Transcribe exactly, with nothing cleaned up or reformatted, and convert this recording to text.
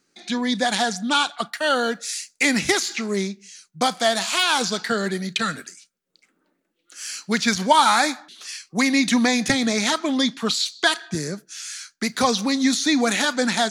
victory that has not occurred in history, but that has occurred in eternity. Which is why we need to maintain a heavenly perspective, because when you see what heaven has